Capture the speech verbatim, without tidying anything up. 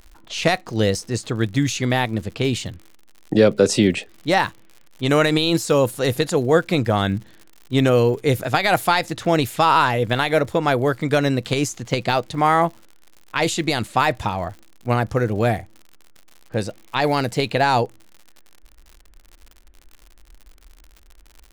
checklist is to reduce your magnification. Yep, that's huge. Yeah. You know what I mean? So if if it's a working gun, you know, if, if I got a five to twenty-five and I got to put my working gun in the case to take out tomorrow, I should be on five power when I put it away. Because I want to take it out